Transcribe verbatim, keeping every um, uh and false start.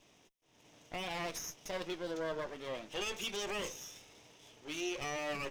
Alright, Alex, tell the people of the world what we're doing. Hello, people of Earth. We are